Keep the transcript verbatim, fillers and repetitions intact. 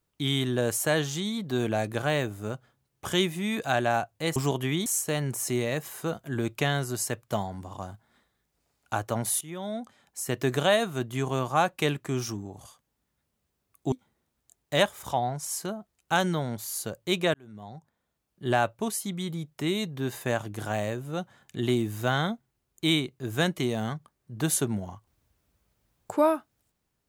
Il s'agit de la grève prévue à la S N C F le quinze septembre. Attention, cette grève durera quelques jours. Air France annonce également la possibilité de faire grève les vingt et vingt et un de ce mois. Quoi ?